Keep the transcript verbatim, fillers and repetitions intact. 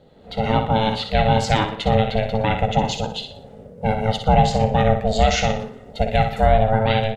to help us, give us the opportunity to make adjustments. And has put us in a better position to get through the remaining